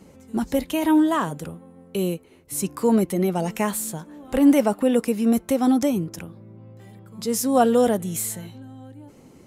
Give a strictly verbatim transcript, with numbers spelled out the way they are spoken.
ma perché era un ladro e, siccome teneva la cassa, prendeva quello che vi mettevano dentro. Gesù allora disse: